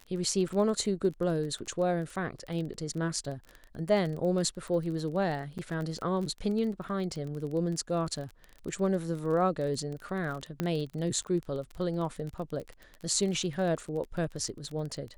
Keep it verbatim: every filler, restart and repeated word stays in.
He received one or two good blows, which were in fact aimed at his master, and then, almost before he was aware, he found his arms pinioned behind him with a woman's garter, which one of the viragos in the crowd had made no scruple of pulling off in public as soon as she heard for what purpose it was wanted.